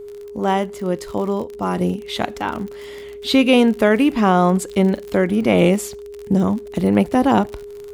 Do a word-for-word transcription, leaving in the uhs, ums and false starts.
led to a total body shutdown. She gained thirty pounds in thirty days. No, I didn't make that up.